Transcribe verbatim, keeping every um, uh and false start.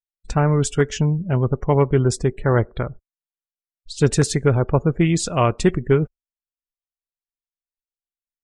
time restriction, and with a probabilistic character. Statistical hypotheses are typical